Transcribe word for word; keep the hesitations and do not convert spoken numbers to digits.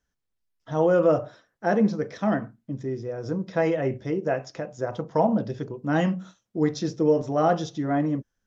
However, adding to the current enthusiasm, K A P, that's Kazatomprom, a difficult name, which is the world's largest uranium